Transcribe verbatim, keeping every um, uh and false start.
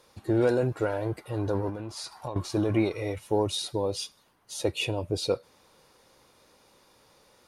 Equivalent rank in the Women's Auxiliary Air Force was section officer.